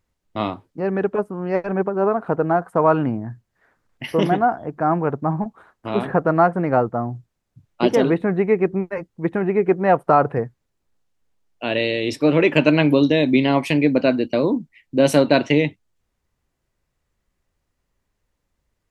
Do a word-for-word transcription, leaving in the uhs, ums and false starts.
हाँ। यार मेरे पास यार मेरे पास ज्यादा ना खतरनाक सवाल नहीं है। तो मैं ना एक काम करता हूँ कुछ हाँ। खतरनाक से निकालता हूँ। हाँ ठीक है, चल। विष्णु जी के कितने विष्णु जी के कितने अवतार थे? अरे इसको थोड़ी खतरनाक बोलते हैं, बिना ऑप्शन के बता देता हूँ। दस अवतार थे।